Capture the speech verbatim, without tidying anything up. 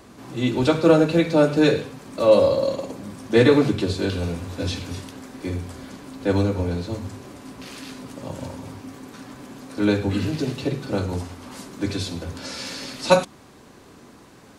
이 오작도라는 캐릭터한테 어, 매력을 느꼈어요. 저는 사실은 그 대본을 보면서 어, 근래 보기 힘든 캐릭터라고 느꼈습니다. 사...